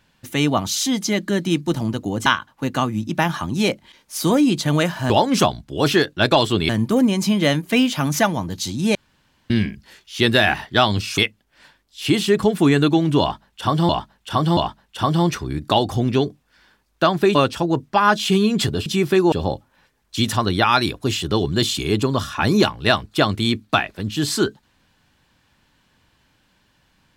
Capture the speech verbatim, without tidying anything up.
飞往世界各地不同的国家会高于一般行业，所以成为很爽爽博士来告诉你很多年轻人非常向往的职业。嗯，现在让学。其实空服员的工作常常啊常常啊常常处于高空中，当飞过超过八千英尺的机飞过之后，机舱的压力会使得我们的血液中的含氧量降低百分之四。